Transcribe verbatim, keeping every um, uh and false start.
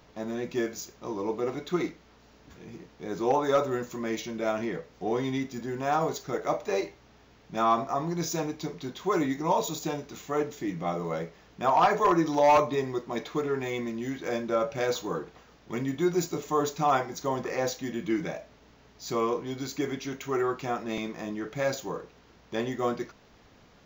and then it gives a little bit of a tweet. There's all the other information down here. All you need to do now is click update. Now I'm, I'm going to send it to, to Twitter. You can also send it to Fred Feed, by the way. Now I've already logged in with my Twitter name and use and uh, password. When you do this the first time, it's going to ask you to do that. So you just give it your Twitter account name and your password. Then you're going to